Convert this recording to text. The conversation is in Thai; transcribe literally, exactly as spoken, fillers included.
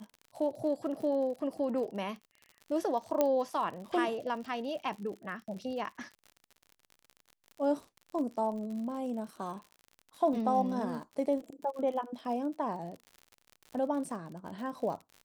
ครูครูคุณครูคุณครูดุไหมรู้สึกว่าครูสอนไทยลำไทยนี่แอบดุนะของพี่อ่ะโอ้ยของตองไม่นะคะของอืตองอ่ะมจริงๆตองเรียนรำไทยตั้งแต่อนุบาลสามนะคะห้าขวบ